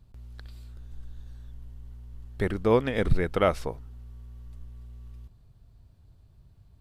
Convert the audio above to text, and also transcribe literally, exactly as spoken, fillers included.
Perdone el retraso.